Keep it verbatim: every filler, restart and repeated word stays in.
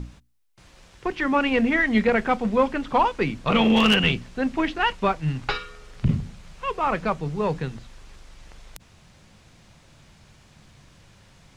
Put your money in here and you get a cup of Wilkins coffee. I don't want any. Then push that button. How about a cup of Wilkins?